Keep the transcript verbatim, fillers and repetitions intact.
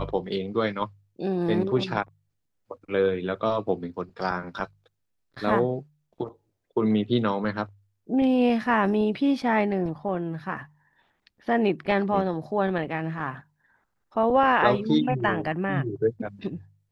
ผมเองด้วยเนาะอืเป็นผู้ชายมหมดเลย แล้วก็ผมเป็นคนกลางครับ แล้วค่ะคุณคุณมีพี่น้องไหมครับมีค่ะมีพี่ชายหนึ่งคนค่ะสนิทกันพออืมสมควรเหมือนกันค่ะเพราะว่าอายุแล้วพี่อยู่ไม่ต่างกันมาก พี่อยู่ด้วยกัน